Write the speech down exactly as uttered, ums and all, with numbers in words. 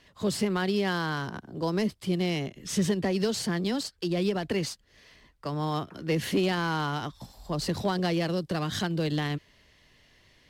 José María Gómez tiene sesenta y dos años y ya lleva tres. Como decía José Juan Gallardo, trabajando en la